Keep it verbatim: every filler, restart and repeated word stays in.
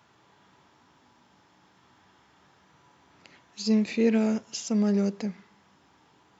земфира самолеты